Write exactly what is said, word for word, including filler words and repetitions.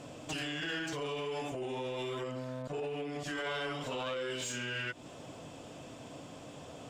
至诚魂，同卷海誓。